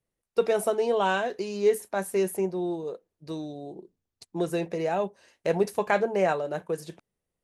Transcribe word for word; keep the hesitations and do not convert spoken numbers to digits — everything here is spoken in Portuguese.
Tô pensando em ir lá e esse passeio, assim, do do Museu Imperial é muito focado nela, na coisa de